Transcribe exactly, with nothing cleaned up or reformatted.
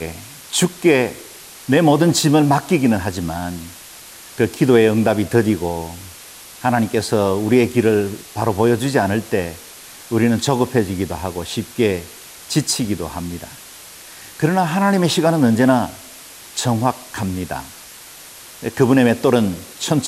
주께 내 모든 짐을 맡기기는 하지만 그 기도의 응답이 더디고 하나님께서 우리의 길을 바로 보여주지 않을 때 우리는 조급해지기도 하고 쉽게 지치기도 합니다. 그러나 하나님의 시간은 언제나 정확합니다. 그분의 맷돌은 천천히